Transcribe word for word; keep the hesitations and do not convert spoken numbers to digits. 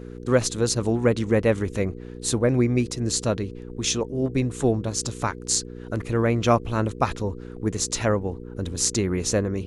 The rest of us have already read everything, so when we meet in the study, we shall all be informed as to facts, and can arrange our plan of battle with this terrible and mysterious enemy.